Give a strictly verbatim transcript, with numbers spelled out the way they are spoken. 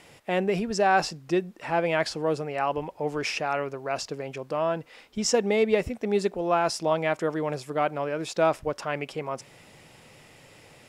And he was asked, did having Axl Rose on the album overshadow the rest of Angel Dawn? He said, maybe. I think the music will last long after everyone has forgotten all the other stuff, what time he came on.